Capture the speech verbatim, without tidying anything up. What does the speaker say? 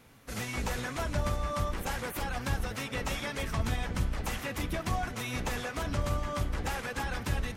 دل منو سر به سرم نزا دیگه دیگه میخوامه تیکه تیکه بردی دل منو در به درم کردی